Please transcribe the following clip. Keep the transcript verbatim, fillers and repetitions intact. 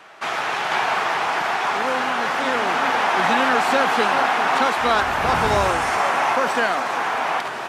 Rolling on the field is an interception. Touchback, Buffalo. First down.